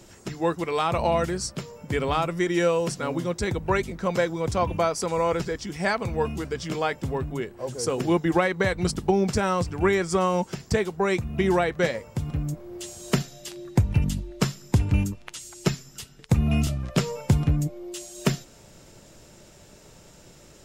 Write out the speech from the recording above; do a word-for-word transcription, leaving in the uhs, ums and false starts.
You worked with a lot of artists, did a lot of videos. Now we're gonna take a break and come back. We're gonna talk about some of the artists that you haven't worked with that you like to work with. Okay. So we'll be right back. Mister Boomtowns, The Red Zone. Take a break, be right back.